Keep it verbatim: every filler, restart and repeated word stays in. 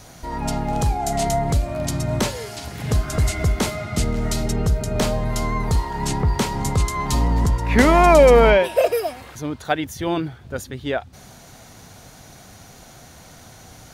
Cool! So Tradition, dass wir hier